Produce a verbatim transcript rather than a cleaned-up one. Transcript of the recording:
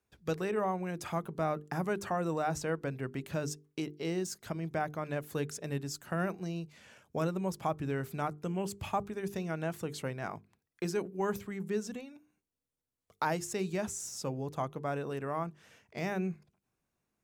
But later on, we're going to talk about Avatar: The Last Airbender because it is coming back on Netflix, and it is currently one of the most popular, if not the most popular thing on Netflix right now. Is it worth revisiting? I say yes, so we'll talk about it later on. And